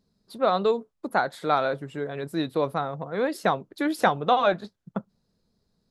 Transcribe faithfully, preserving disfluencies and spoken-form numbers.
基本上都不咋吃辣了，就是感觉自己做饭的话，因为想就是想不到这